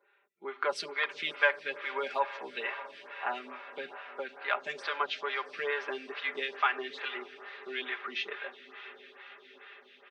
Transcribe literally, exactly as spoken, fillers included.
we've got some good feedback that we were helpful there. Um, but, but yeah, thanks so much for your prayers, and if you gave financially, we really appreciate that.